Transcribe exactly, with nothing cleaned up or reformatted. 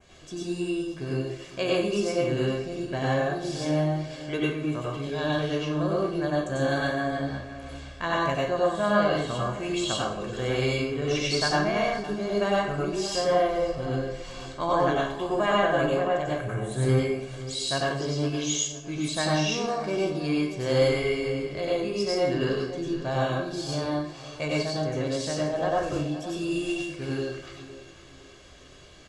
Tique, Elisée, qui parvient, le plus fortuné le jour du matin. À quatorze ans, elle s'enfuit sans regret de chez sa mère qui devint commissaire. On la retrouva dans les Watercloset, ça faisait plus de cinq jours qu'elle y était. Elisée, le petit Parisien, elle s'intéressait à la politique.